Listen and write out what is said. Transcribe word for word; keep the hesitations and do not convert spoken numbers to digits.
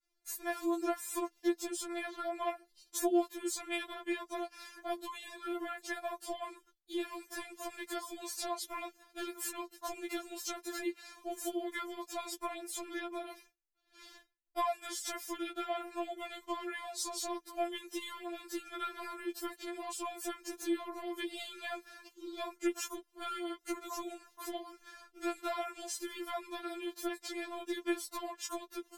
snällhundrafyrtio tusen medlemmar, tvåtusen medarbetare. Ja, då gäller det verkligen att ha en genomtänkt kommunikationstransparent eller förlåt kommunikationsstrategi och våga vara transparent som ledare. Anders träffade där någon i början som sa att om vi inte gör någonting med den här utvecklingen och så om femtiotre år har vi ingen lantbruksproduktion kvar. Den där måste vi vända den utvecklingen och det blir startskottet.